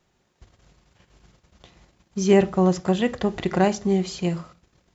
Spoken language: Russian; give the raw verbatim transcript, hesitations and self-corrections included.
зеркало скажи кто прекраснее всех